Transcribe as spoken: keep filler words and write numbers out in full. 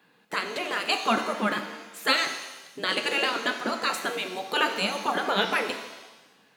తండ్రిలాగే కొడుకు కూడా. సార్, నలుగురిలో ఉన్నప్పుడు కాస్త మీ ముక్కులో దేవుకోవడం ఆపండి.